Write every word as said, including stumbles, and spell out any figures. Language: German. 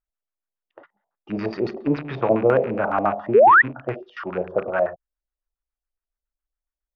Dieses ist insbesondere in der anarchistischen Rechtsschule verbreitet.